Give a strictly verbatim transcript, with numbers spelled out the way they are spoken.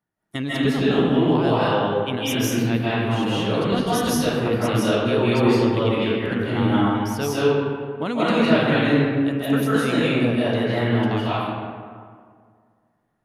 And it's and been, it's been a little while, you know, since since we've had you on the show. There's a bunch of stuff that comes up. We always always love to get your opinion on. So, so why don't we dive right in? And the first thing that Dan and I were talking